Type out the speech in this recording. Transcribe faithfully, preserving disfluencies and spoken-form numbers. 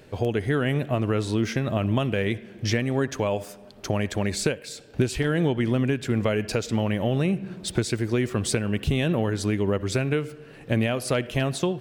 hold a hearing on the resolution on Monday, January twelfth, twenty twenty-six. This hearing will be limited to invited testimony only, specifically from Senator McKeon or his legal representative, and the outside counsel